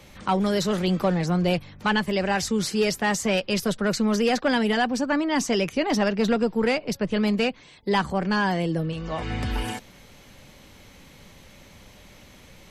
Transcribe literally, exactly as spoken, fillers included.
a uno de esos rincones donde van a celebrar sus fiestas eh, estos próximos días, con la mirada puesta también en las elecciones, a ver qué es lo que ocurre, especialmente la jornada del domingo.